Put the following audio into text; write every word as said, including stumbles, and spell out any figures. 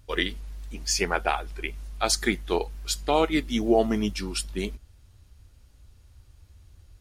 Poi, insieme ad altri, ha scritto "Storie di uomini giusti".